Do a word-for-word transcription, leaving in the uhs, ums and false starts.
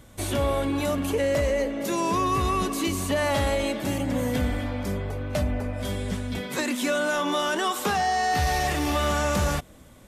Sogno che tu ci sei per me, perché ho la mano ferma.